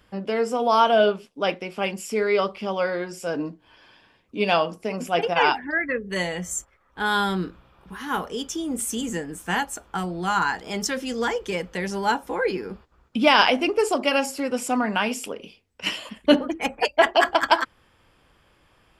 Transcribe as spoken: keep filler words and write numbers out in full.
There's a lot of like they find serial killers and you know things I like think that. I've heard of this. Um, wow, eighteen seasons. That's a lot. And so if you like it, there's a lot for you. Yeah, I think this will get us through the summer nicely. Okay.